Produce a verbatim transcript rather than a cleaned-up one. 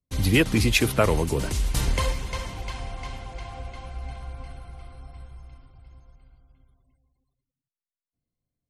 две тысячи второго года.